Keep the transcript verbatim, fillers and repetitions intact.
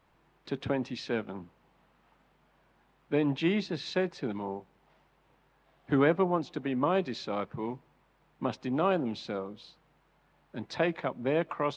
to twenty-seven. Then Jesus said to them all, "Whoever wants to be my disciple must deny themselves and take up their cross